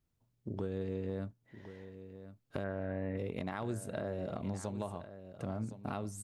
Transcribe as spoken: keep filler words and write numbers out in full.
و آه يعني عاوز آه انظم لها. تمام، عاوز